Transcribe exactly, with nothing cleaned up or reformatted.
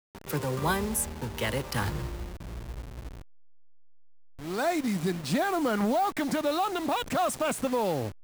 for the ones who get it done. Ladies and gentlemen, welcome to the London Podcast Festival.